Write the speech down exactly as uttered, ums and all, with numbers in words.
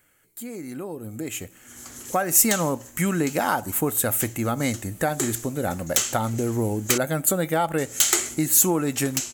Chiedi loro invece quali siano più legati, forse affettivamente. In tanti risponderanno, beh, Thunder Road, la canzone che apre il suo leggendario